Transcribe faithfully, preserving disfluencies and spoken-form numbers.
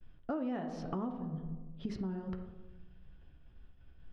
Oh yes, often, he smiled.